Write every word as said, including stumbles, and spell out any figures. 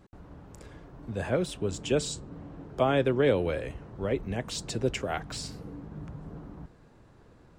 The house was just by the railway, right next to the tracks.